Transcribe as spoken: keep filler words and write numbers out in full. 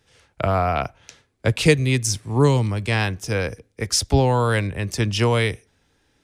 Uh, a kid needs room again to explore and, and to enjoy